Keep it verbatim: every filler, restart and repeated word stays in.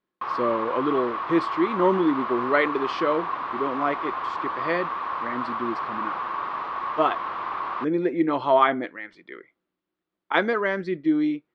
So, a little history. Normally we go right into the show. If you don't like it, just skip ahead. Ramsey Dewey's coming up. But, let me let you know how I met Ramsey Dewey. I met Ramsey Dewey